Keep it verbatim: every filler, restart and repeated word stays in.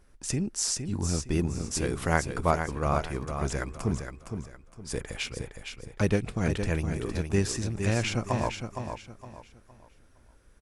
"Since, Since you have been so frank about the variety of the chrysanthemum," said Eshley, "I don't mind telling you that this is an Ayrshire Ob.